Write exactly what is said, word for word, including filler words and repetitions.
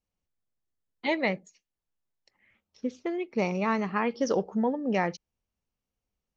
Evet, kesinlikle. Yani herkes okumalı mı gerçekten?